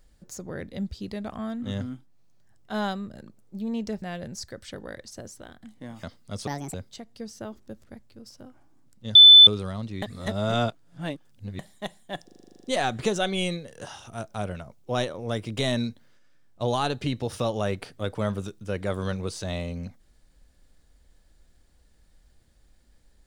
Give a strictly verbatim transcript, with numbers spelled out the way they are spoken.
what's the word, impeded on. Yeah. Mm-hmm. Um, you need to find that in scripture where it says that. Yeah. yeah that's what I say. Check yourself, befriend yourself. Yeah. Those around you. Uh, right. Yeah, because I mean, I, I don't know. Like, like again, a lot of people felt like, like whenever the, the government was saying,